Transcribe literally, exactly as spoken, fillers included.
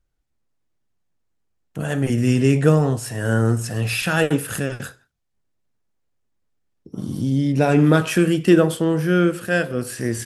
Ouais, mais il est élégant, c'est un, c'est un shy, frère. Il a une maturité dans son jeu, frère. C'est,